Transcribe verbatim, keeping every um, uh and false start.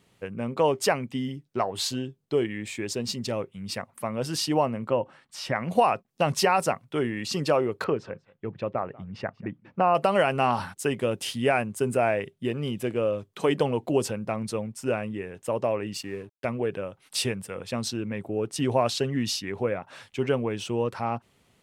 能够降低老师对于学生性教育影响，反而是希望能够强化让家长对于性教育的课程有比较大的影响力。那当然啦，这个提案正在研拟这个推动的过程当中，自然也遭到了一些单位的谴责，像是美国计划生育协会啊，就认为说它